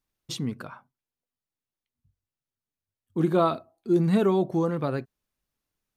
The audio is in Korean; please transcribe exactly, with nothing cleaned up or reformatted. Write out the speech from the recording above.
십니까? 우리가 은혜로 구원을 받았